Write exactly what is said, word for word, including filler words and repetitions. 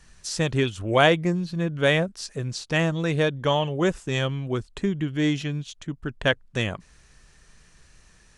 sent his wagons in advance, and Stanley had gone with them with two divisions to protect them.